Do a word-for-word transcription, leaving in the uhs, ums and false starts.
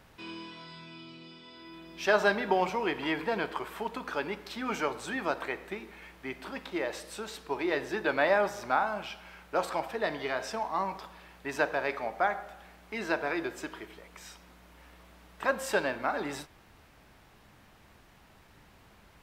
Chers amis, bonjour et bienvenue à notre photo chronique qui aujourd'hui va traiter des trucs et astuces pour réaliser de meilleures images lorsqu'on fait la migration entre les appareils compacts et les appareils de type réflexe. Traditionnellement, les